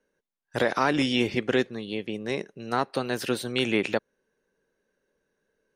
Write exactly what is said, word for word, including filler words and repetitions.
Реалії гібридної війни надто незрозумілі для